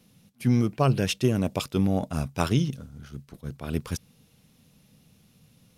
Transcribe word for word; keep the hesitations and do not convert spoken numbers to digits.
Tu me parles d'acheter un appartement à Paris. Je pourrais parler presque